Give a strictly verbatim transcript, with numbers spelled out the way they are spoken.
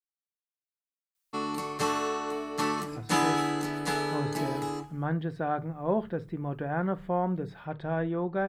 Manche sagen auch, dass die moderne Form des Hatha Yoga